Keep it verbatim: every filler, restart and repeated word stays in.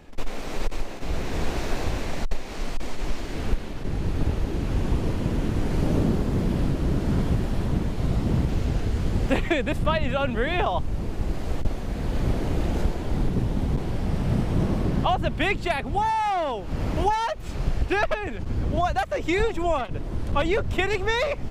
Dude, this fight is unreal. Oh, it's a big jack. Whoa! What? Dude, what? That's a huge one. Are you kidding me?